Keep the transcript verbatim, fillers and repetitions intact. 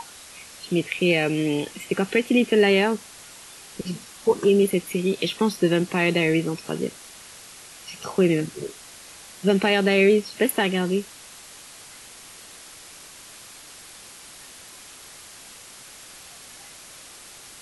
Je mettrais, euh, c'était quoi, Pretty Little Liars. J'ai trop aimé cette série et je pense The Vampire Diaries en troisième. J'ai trop aimé. Vampire Diaries, je sais pas si t'as regardé.